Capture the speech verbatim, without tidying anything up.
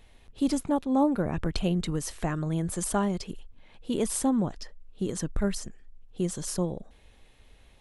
He does not longer appertain to his family and society. He is somewhat. He is a person. He is a soul.